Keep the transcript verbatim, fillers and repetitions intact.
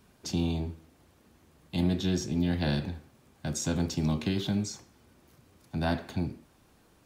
seventeen images in your head at seventeen locations, and that can